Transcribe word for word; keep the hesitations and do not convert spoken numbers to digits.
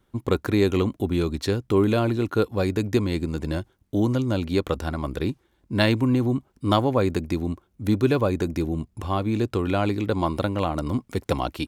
പ്രക്രിയകളും ഉപയോഗിച്ച് തൊഴിലാളികൾക്ക് വൈദഗ്ധ്യമേകുന്നതിന് ഊന്നൽ നൽകിയ പ്രധാനമന്ത്രി, നൈപുണ്യവും നവവൈദഗ്ധ്യവും വിപുലവൈദഗ്ധ്യവും ഭാവിയിലെ തൊഴിലാളികളുടെ മന്ത്രങ്ങളാണെന്നും വ്യക്തമാക്കി.